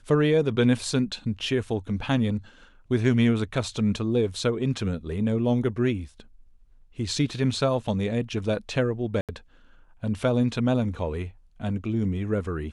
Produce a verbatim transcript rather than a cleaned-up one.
Faria, the beneficent and cheerful companion with whom he was accustomed to live so intimately, no longer breathed. He seated himself on the edge of that terrible bed, and fell into melancholy and gloomy reverie.